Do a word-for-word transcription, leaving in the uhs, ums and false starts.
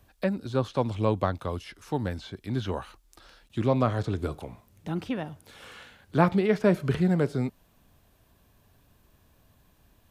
en zelfstandig loopbaancoach voor mensen in de zorg. Jolanda, hartelijk welkom. Dank je wel. Laat me eerst even beginnen met een